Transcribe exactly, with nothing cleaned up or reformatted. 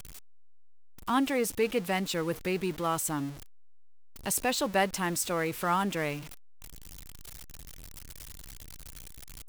Andre's Big Adventure with Baby Blossom. A special bedtime story for Andre.